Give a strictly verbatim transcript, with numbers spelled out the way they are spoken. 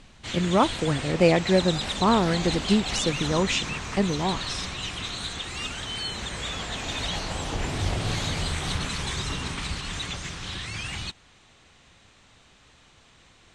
In rough weather, they are driven far into the deeps of the ocean and lost.